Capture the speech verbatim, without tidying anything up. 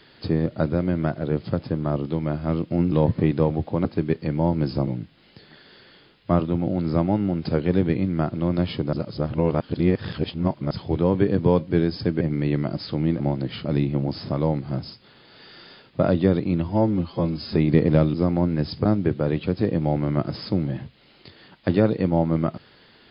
عدم معرفت مردم هر اون لا پیدا بکنت به امام زمان. مردم اون زمان منتقل به این معنا نشدن زهرا رقیه خشناق از خدا به عباد برسه به ائمه معصومین امانش علیهم السلام هست. و اگر اینها میخوان سیر الی زمان نسبت به برکت امام معصومه. اگر امام معصوم